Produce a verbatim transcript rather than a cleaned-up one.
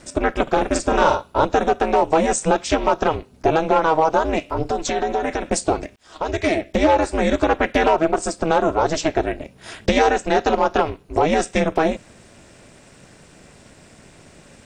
కనిపిస్తున్న అంతర్గతంగా వైఎస్ లక్ష్యం మాత్రం తెలంగాణ వాదాన్ని అంతం చేయడంగానే కనిపిస్తోంది. అందుకే టీఆర్ఎస్ ను ఇరుకున పెట్టేలా విమర్శిస్తున్నారు రాజశేఖర్ రెడ్డి. టీఆర్ఎస్ నేతలు మాత్రం వైఎస్ తీరుపై